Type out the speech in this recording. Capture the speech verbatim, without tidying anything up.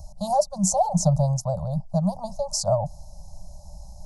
He has been saying some things lately that made me think so.